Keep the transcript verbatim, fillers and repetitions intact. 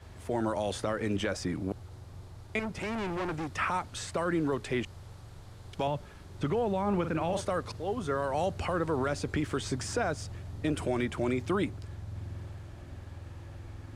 former All-Star in Jesse. Maintaining one of the top starting rotations ball to go along with an All-Star closer are all part of a recipe for success in twenty twenty-three.